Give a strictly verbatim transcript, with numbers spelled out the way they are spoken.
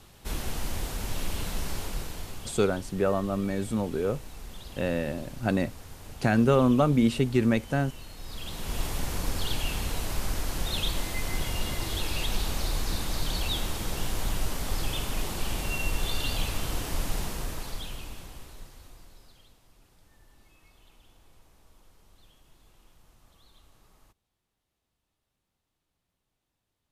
Öğrencisi bir alandan mezun oluyor. Ee, hani kendi alanından bir işe girmekten